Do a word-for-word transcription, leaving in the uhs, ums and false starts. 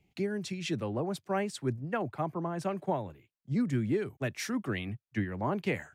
Guarantees you the lowest price with no compromise on quality. You do you. Let TruGreen do your lawn care.